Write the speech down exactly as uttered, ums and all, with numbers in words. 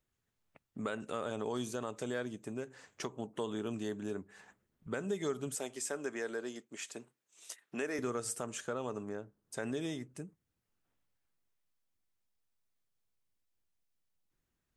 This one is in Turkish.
Ben a- yani o yüzden Antalya'ya her gittiğimde çok mutlu oluyorum diyebilirim. Ben de gördüm, sanki sen de bir yerlere gitmiştin. Nereydi orası, tam çıkaramadım ya. Sen nereye gittin?